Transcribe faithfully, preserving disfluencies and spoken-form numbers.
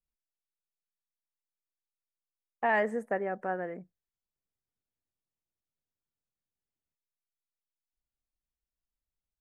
Ah, eso estaría padre.